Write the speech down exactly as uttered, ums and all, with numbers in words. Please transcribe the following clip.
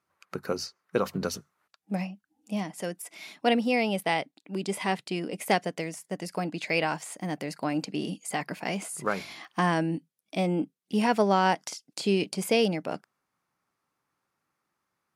because it often doesn't. Right. Yeah. So it's what I'm hearing is that we just have to accept that there's that there's going to be trade-offs and that there's going to be sacrifice. Right. Um, and you have a lot to, to say in your book.